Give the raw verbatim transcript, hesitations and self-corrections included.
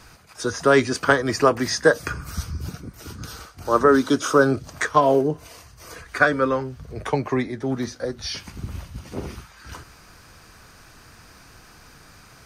So today just painting this lovely step. My very good friend Carl came along and concreted all this edge.